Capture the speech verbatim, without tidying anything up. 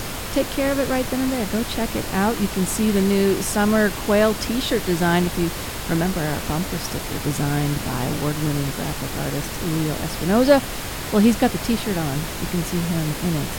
take care of it right then and there. Go check it out. You can see the new summer quail t-shirt design. If you remember our bumper sticker designed by award-winning graphic artist Leo Espinoza, well, he's got the t-shirt on. You can see him in it.